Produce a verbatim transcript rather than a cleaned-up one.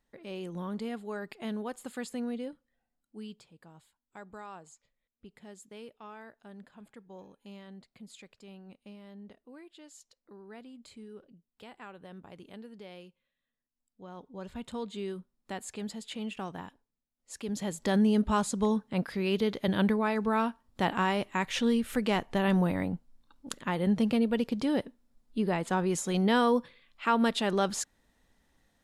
A long day of work, and what's the first thing we do? We take off our bras because they are uncomfortable and constricting, and we're just ready to get out of them by the end of the day. Well, what if I told you that Skims has changed all that? Skims has done the impossible and created an underwire bra that I actually forget that I'm wearing. I didn't think anybody could do it. You guys obviously know how much I love Skims.